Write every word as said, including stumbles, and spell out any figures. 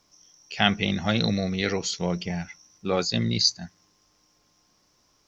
کمپینهای عمومی رسواگر لازم نیستند.